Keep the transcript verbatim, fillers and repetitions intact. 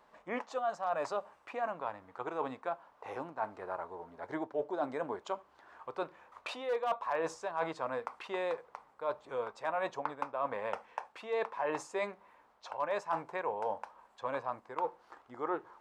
일정한 사안에서 피하는 거 아닙니까? 그러다 보니까 대응 단계다라고 봅니다. 그리고 복구 단계는 뭐였죠? 어떤 피해가 발생하기 전에 피해가 재난이 종료된 다음에 피해 발생 전의 상태로 전의 상태로 이거를